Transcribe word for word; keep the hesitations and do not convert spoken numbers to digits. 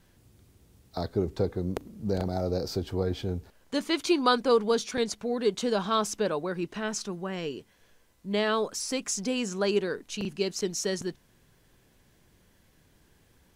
I could have taken them out of that situation. The fifteen-month-old was transported to the hospital where he passed away. Now, six days later, Chief Gibson says that